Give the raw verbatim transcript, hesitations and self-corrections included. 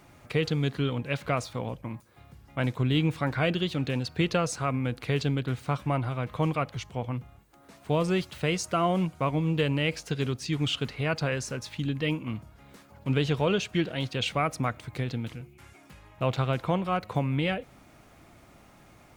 Kältemittel- und F-Gas-Verordnung. Meine Kollegen Frank Heidrich und Dennis Peters haben mit Kältemittelfachmann Harald Konrad gesprochen. Vorsicht, Facedown, warum der nächste Reduzierungsschritt härter ist, als viele denken. Und welche Rolle spielt eigentlich der Schwarzmarkt für Kältemittel? Laut Harald Konrad kommen mehr